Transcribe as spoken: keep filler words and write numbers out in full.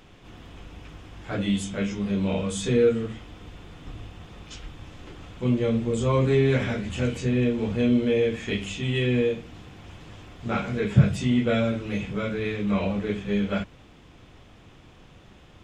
حدیث پژوه معاصر، بنیانگذار حرکت مهم فکری معرفتی بر محور معارف و